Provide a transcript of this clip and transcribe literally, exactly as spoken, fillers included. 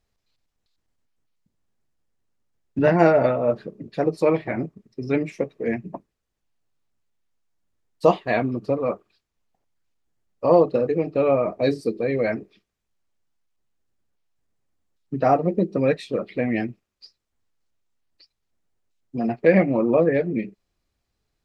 ده خالد صالح يعني، انت ازاي مش فاكره يعني؟ صح يا عم ترى. اه تقريبا ترى عزت، ايوه يعني. انت على فكره انت مالكش في الافلام يعني. ما انا فاهم والله يا ابني.